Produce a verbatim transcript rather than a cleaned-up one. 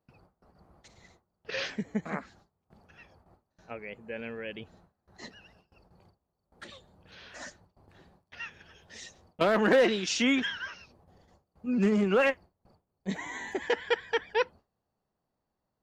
Okay, then I'm ready. I'm ready, sheep.